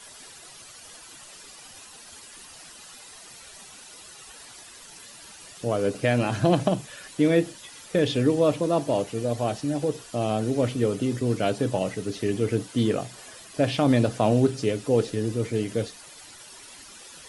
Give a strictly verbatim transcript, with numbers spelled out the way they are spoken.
我的天呐，因为确实，如果说到保值的话，新加坡呃，如果是有地住宅，最保值的其实就是地了，在上面的房屋结构其实就是一个